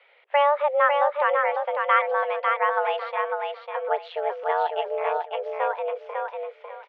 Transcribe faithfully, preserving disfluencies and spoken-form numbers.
Frail had not looked on her since that moment of revelation, of which she was so ignorant and so innocent.